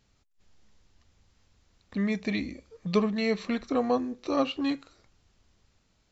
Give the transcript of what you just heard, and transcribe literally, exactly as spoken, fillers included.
дмитрий дурнев электромонтажник